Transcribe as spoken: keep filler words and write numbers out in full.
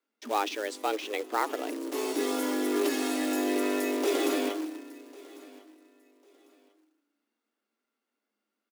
Dishwasher is functioning properly.